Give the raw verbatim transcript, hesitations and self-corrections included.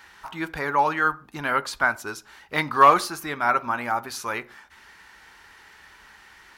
After you've paid all your, you know, expenses, and gross is the amount of money, obviously.